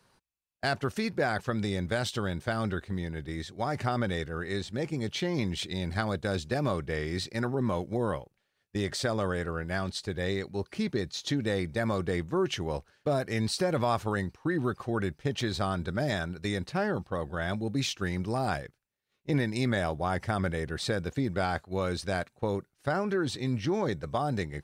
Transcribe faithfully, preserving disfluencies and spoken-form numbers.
After feedback from the investor and founder communities, Y Combinator is making a change in how it does demo days in a remote world. The accelerator announced today it will keep its two-day demo day virtual, but instead of offering pre-recorded pitches on demand, the entire program will be streamed live. In an email, Y Combinator said the feedback was that, quote, founders enjoyed the bonding